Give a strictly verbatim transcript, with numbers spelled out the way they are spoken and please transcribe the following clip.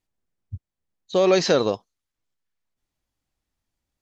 Solo hay cerdo.